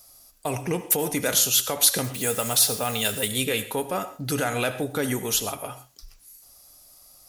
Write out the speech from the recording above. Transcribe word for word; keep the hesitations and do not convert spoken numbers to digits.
El club fou diversos cops campió de Macedònia de lliga i copa durant l'època iugoslava.